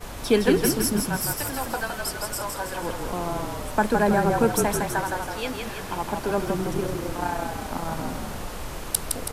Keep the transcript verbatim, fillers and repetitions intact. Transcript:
келдім. Сосын Португалияға көп саяхаттағаннан кейін Португалияға